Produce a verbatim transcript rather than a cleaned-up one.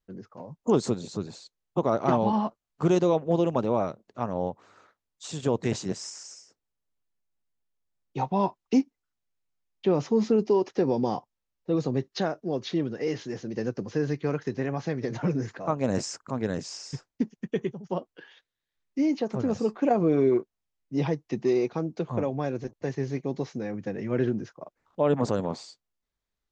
ですか？そうです、そうです、そうです。とか、あの、やば。グレードが戻るまでは、あの、出場停止です。やば。え、じゃあそうすると、例えばまあ、それこそめっちゃもうチームのエースですみたいになっても成績悪くて出れませんみたいになるんですか？ 関係ないです。関係ないです。やば。え、じゃあ例えばその関係ないです。クラブに入ってて、監督はい。からお前ら絶対成績落とすなよみたいな言われるんですか？あります、あります。